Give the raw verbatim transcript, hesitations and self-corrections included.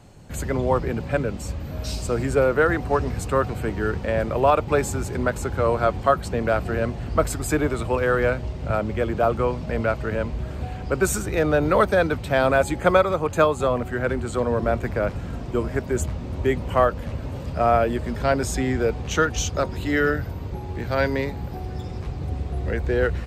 Mexican War of Independence. So he's a very important historical figure, and a lot of places in Mexico have parks named after him. Mexico City, there's a whole area, uh, Miguel Hidalgo, named after him. But this is in the north end of town. As you come out of the hotel zone, if you're heading to Zona Romantica, you'll hit this big park. Uh, you can kind of see the church up here behind me, right there.